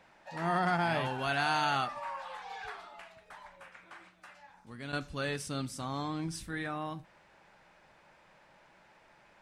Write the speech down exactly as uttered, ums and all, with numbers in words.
All right. Yo, what up? We're gonna play some songs for y'all.